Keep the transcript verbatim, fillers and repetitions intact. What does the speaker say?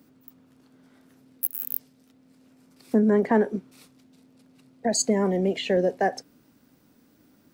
And then kind of press down and make sure that that's